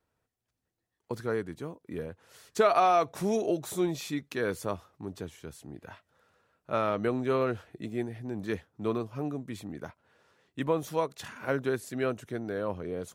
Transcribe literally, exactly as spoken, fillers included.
어떻게 해야 되죠? 예. 자, 아, 구옥순 씨께서 문자 주셨습니다. 아, 명절이긴 했는지 노는 황금빛입니다. 이번 수학 잘 됐으면 좋겠네요. 예,